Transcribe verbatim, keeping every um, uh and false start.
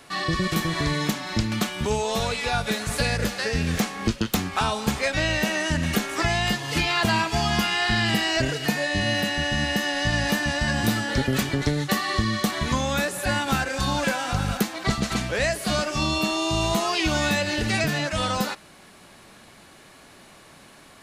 Voy a vencerte, aunque me enfrente a la muerte. No es amargura, es orgullo el que me brota.